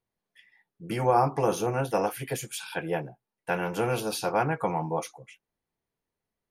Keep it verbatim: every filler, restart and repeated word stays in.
Viu a amples zones de l'Àfrica subsahariana, tant en zones de sabana com en boscos.